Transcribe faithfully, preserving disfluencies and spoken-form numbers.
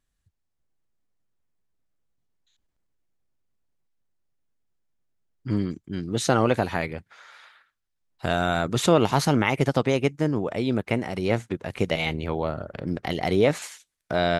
امم أمم. بص انا اقول لك على حاجه. آه بص، هو اللي حصل معاك ده طبيعي جدا، واي مكان ارياف بيبقى كده يعني. هو الارياف